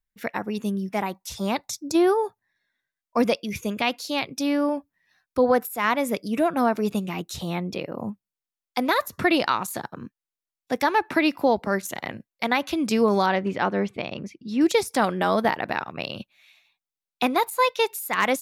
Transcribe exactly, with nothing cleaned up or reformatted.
for everything you that I can't do or that you think I can't do. But what's sad is that you don't know everything I can do. And that's pretty awesome. Like, I'm a pretty cool person and I can do a lot of these other things. You just don't know that about me. And that's like, it's saddest